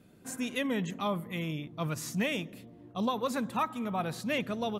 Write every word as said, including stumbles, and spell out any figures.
It's the image of a, of a snake. Allah wasn't talking about a snake. Allah was